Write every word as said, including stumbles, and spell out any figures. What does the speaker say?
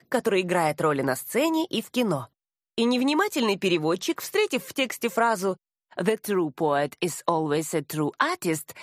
который играет роли на сцене и в кино. И невнимательный переводчик, встретив в тексте фразу «The true poet is always a true artist»,